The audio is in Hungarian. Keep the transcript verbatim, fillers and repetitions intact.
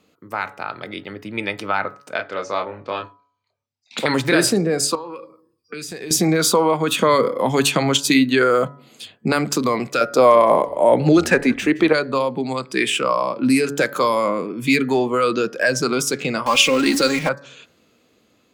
vártál meg így, amit így mindenki várt ettől az albumtól? Én most direkt... Őszintén szólva, őszintén szólva hogyha, hogyha most így nem tudom, tehát a, a múlt heti Trippie Redd albumot és a Lil Tecca a Virgo World-öt ezzel össze kéne hasonlítani, hát